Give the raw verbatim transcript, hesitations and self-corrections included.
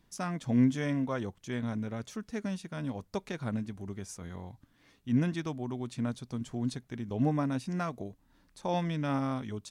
상 정주행과 역주행하느라 출퇴근 시간이 어떻게 가는지 모르겠어요. 있는지도 모르고 지나쳤던 좋은 책들이 너무 많아 신나고 처음이나 요